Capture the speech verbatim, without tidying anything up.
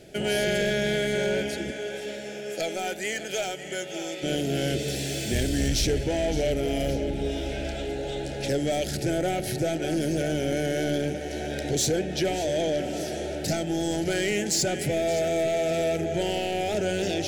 فقط این غم بمونه نمیشه باورم که وقت رفتنه حسین جان تموم این سفر بارش